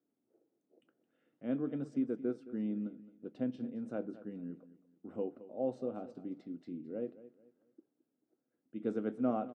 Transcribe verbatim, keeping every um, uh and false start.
And we're going to see that this green, the tension inside this green rope also has to be two T, right? Because if it's not,